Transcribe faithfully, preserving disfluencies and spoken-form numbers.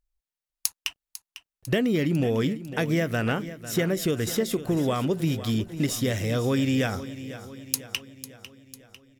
Daniel Moi agiathana ciana ciothe cia cukuru wa muthingi ni ciaheagwo iria.